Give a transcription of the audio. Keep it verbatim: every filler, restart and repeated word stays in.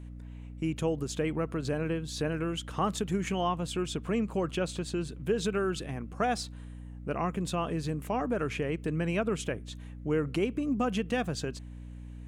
He told the state representatives, senators, constitutional officers, Supreme Court justices, visitors, and press that Arkansas is in far better shape than many other states, where gaping budget deficits